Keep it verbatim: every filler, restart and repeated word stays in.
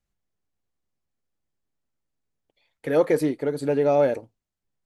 Creo que sí, creo que sí la he llegado a ver.